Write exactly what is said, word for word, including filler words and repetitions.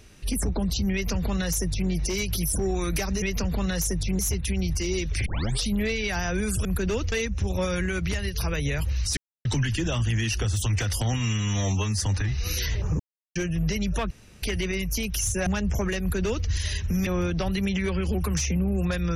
Qu'il faut continuer tant qu'on a cette unité, qu'il faut garder tant qu'on a cette, une, cette unité et puis continuer à œuvrer que d'autres et pour le bien des travailleurs. C'est compliqué d'arriver jusqu'à soixante-quatre ans en bonne santé. Je ne dénie pas qu'il y a des métiers qui ont moins de problèmes que d'autres, mais dans des milieux ruraux comme chez nous ou même